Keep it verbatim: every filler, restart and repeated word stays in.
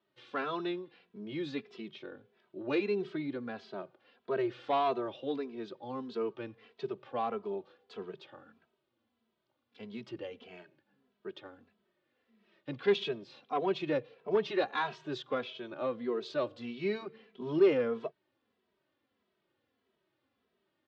frowning music teacher waiting for you to mess up, but a father holding his arms open to the prodigal to return. And you today can return. And Christians, I want you to, I want you to ask this question of yourself. Do you live